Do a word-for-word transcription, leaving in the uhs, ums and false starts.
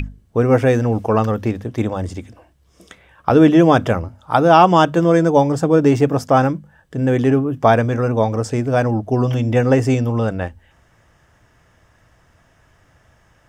ഒരുപക്ഷെ ഇതിന് ഉൾക്കൊള്ളാൻ തുടങ്ങി തീരുമാനിച്ചിരിക്കുന്നു. അത് വലിയൊരു മാറ്റമാണ്. അത് ആ മാറ്റം എന്ന് പറയുന്നത് കോൺഗ്രസ് പോലെ ദേശീയ പ്രസ്ഥാനത്തിൻ്റെ വലിയൊരു പാരമ്പര്യമുള്ളൊരു കോൺഗ്രസ് ഇത് കാരണം ഉൾക്കൊള്ളുന്നു, ഇൻറ്റേണലൈസ് ചെയ്യുന്നുള്ളത് തന്നെ